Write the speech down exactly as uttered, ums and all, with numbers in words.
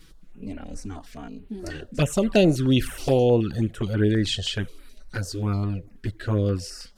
you know, it's not fun. Mm. But, but sometimes we fall into a relationship as well because